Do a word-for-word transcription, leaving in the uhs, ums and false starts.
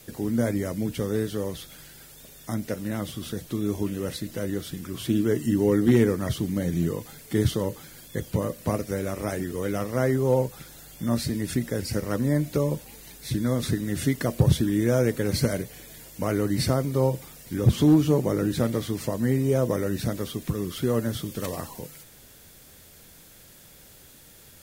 secundaria, muchos de ellos han terminado sus estudios universitarios inclusive y volvieron a su medio, que eso es parte del arraigo. El arraigo no significa encerramiento, sino significa posibilidad de crecer, valorizando lo suyo, valorizando su familia, valorizando sus producciones, su trabajo.